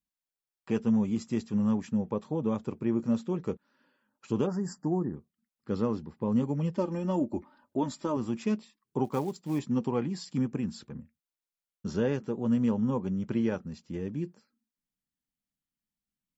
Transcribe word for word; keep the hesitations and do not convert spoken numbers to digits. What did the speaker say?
К этому естественно-научному подходу автор привык настолько, что даже историю, казалось бы, вполне гуманитарную науку, он стал изучать, руководствуясь натуралистскими принципами. За это он имел много неприятностей и обид.